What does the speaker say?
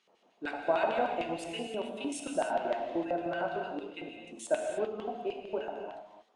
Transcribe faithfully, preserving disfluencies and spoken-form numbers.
L'Acquario è un segno fisso d'aria, governato da due pianeti, Saturno e Urano.